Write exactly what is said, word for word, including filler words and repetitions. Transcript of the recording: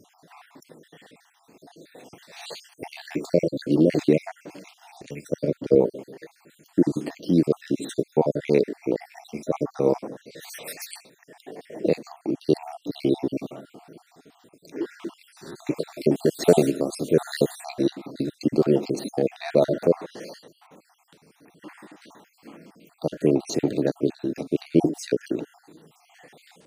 media ricordo l'iniziativa che si suppone ricordo le intenzioni di nostro percorso di titoli che si è fatto partendo sempre da quell'inizio